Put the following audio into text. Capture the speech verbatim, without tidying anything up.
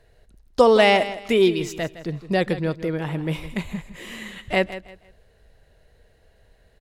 tolleen tiivistetty neljäkymmentä minuuttia myöhemmin. Et,